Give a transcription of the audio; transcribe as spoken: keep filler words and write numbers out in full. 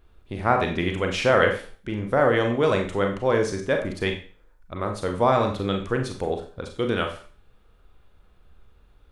He had indeed, when sheriff, been very unwilling to employ as his deputy a man so violent and unprincipled as Goodenough.